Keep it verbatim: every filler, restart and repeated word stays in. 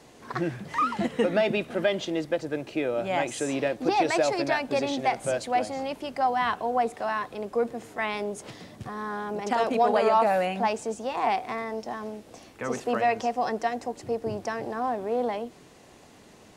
But maybe prevention is better than cure. Yes. Make sure that you don't put yeah, yourself in that position in the first place. Yeah, make sure you don't get into that situation. And if you go out, always go out in a group of friends um, and Tell don't wander where you're off going. places. Yeah, and um, just be friends. very careful and don't talk to people you don't know, really.